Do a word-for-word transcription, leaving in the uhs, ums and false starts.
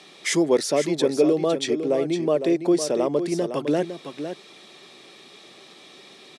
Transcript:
શું વરસાદી જંગલોમાં ઝીપ લાઇનિંગ માટે કોઈ સલામતીના પગલાં?